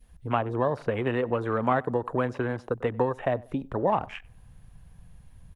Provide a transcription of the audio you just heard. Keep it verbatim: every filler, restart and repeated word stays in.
You might as well say that it was a remarkable coincidence that they both had feet to wash.